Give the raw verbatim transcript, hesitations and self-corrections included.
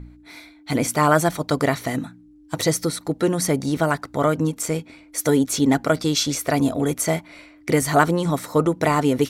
Henny stála za fotografem a přes tu skupinu se dívala k porodnici, stojící na protější straně ulice, kde z hlavního vchodu právě vycházela